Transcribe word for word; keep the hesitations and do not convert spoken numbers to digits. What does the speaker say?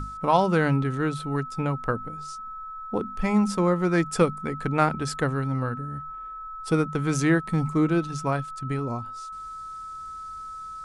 but all their endeavors were to no purpose. What pains soever they took, they could not discover the murderer, so that the vizier concluded his life to be lost.